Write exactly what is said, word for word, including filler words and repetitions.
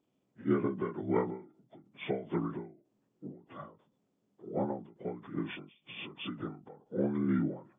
hearing that whoever could solve the riddle would have one of the qualifications to succeed him, but only one.